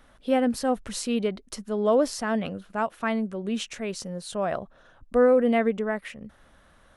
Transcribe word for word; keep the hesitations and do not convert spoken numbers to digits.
He had himself proceeded to the lowest soundings without finding the least trace in the soil, burrowed in every direction.